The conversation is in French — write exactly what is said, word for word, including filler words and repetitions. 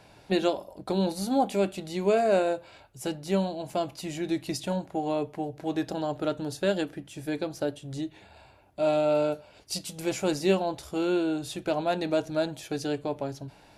Mais genre, commence doucement, tu vois, tu te dis, ouais, euh, ça te dit, on, on fait un petit jeu de questions pour, euh, pour, pour détendre un peu l'atmosphère, et puis tu fais comme ça, tu te dis, euh, si tu devais choisir entre euh, Superman et Batman, tu choisirais quoi, par exemple?